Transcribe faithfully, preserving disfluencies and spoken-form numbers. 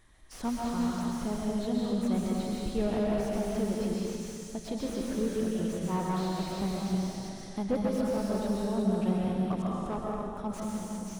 Sometimes their vision consented to pure activities, but she disapproved of this lavish expenditure, and did this struggle to warn Lorraine of the proper consequences.